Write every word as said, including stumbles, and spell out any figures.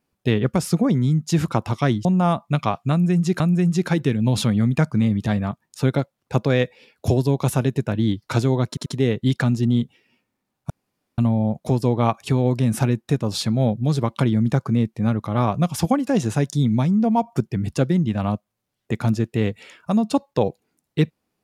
でやっぱりすごい認知負荷高い、そんななんか何千字何千字書いてるノーション読みたくねえみたいな、それがたとえ構造化されてたり箇条書きでいい感じにあの構造が表現されてたとしても文字ばっかり読みたくねえってなるから、なんかそこに対して最近マインドマップってめっちゃ便利だなって感じてて、あのちょっと